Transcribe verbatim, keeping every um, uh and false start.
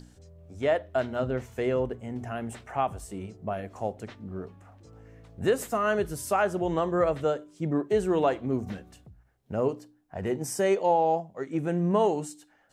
Yet another failed end times prophecy by a cultic group. This time it's a sizable number of the Hebrew Israelite movement. Note, I didn't say all or even most,